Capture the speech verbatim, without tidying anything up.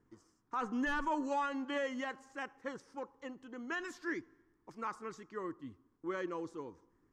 has never one day yet set his foot into the Ministry of National Security, where I now serve.